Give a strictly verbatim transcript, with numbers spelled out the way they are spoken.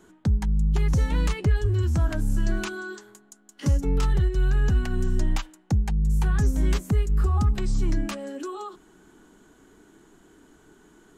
Gece gündüz arası hep bölünür. Sensizlik kor peşinde ruh.